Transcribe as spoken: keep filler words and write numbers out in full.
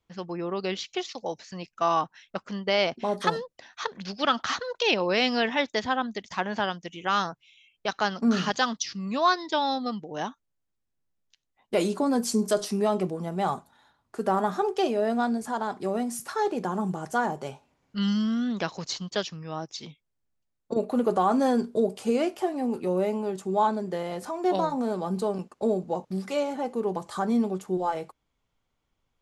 그래서 뭐 여러 개를 시킬 수가 없으니까. 야, 근데 함, 맞아. 함, 누구랑 함께 여행을 할 때 사람들이, 다른 사람들이랑 약간 응. 가장 중요한 점은 뭐야? 야, 이거는 진짜 중요한 게 뭐냐면, 그 나랑 함께 여행하는 사람, 여행 스타일이 나랑 맞아야 돼. 음, 야, 그거 진짜 중요하지. 어, 그러니까 나는, 어, 계획형 여행을 좋아하는데 어, 상대방은 완전, 어, 막 무계획으로 막 다니는 걸 좋아해.